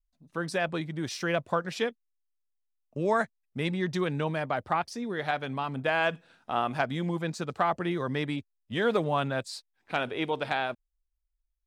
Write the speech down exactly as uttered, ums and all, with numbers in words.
For example, you could do a straight up partnership, or maybe you're doing nomad by proxy where you're having mom and dad um, have you move into the property, or maybe you're the one that's kind of able to have